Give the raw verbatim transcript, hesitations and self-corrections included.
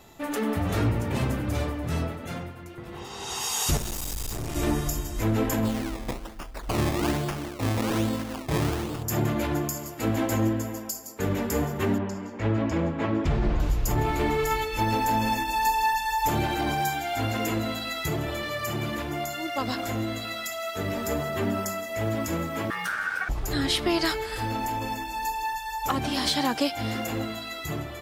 বাবা আসবে এরা। আদি আসার আগে